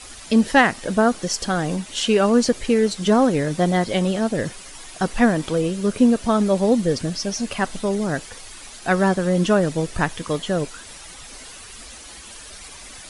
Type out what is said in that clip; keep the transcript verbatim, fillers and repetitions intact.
In fact, about this time she always appears jollier than at any other, apparently looking upon the whole business as a capital lark, a rather enjoyable practical joke.